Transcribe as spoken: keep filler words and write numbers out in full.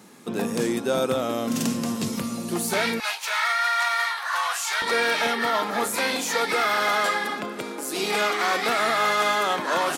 هیدرم تو سن کم عاشق امام حسین شدم، زیر علم